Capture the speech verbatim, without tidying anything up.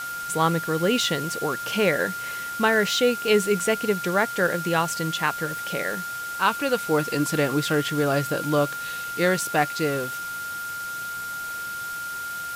Islamic Relations, or CARE. Myra Sheikh is executive director of the Austin chapter of CARE. After the fourth incident, we started to realize that, look, irrespective